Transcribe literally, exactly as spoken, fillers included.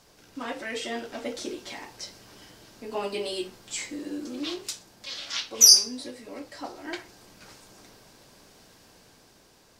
my version of a kitty cat. You're going to need two balloons of your color.